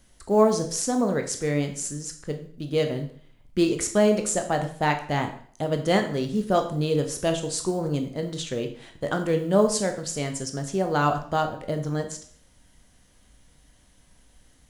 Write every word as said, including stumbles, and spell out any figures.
Scores of similar experiences could be given, be explained except by the fact that, evidently, he felt the need of special schooling in industry, that under no circumstances must he allow a thought of indolence